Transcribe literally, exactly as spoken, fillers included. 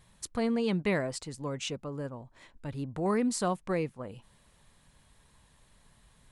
This plainly embarrassed his lordship a little, but he bore himself bravely.